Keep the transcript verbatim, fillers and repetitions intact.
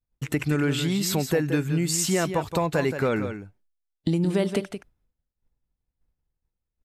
Les technologies sont-elles devenues si importantes à l'école? Les nouvelles technologies